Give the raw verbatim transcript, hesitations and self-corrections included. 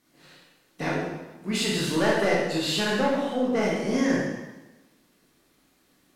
that we should just let that just shine. Don't hold that in.